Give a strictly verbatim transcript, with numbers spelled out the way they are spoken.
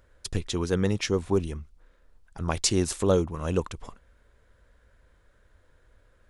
This picture was a miniature of William, and my tears flowed when I looked upon it.